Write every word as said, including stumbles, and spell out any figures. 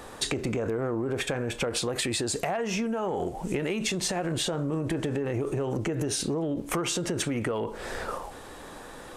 get together, Rudolf Steiner starts the lecture. He says, as you know, in ancient Saturn, Sun, Moon, da, da, da, he'll, he'll give this little first sentence where you go,